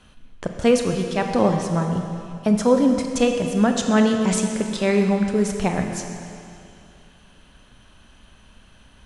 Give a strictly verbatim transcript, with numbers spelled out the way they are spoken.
the place where he kept all his money, and told him to take as much money as he could carry home to his parents.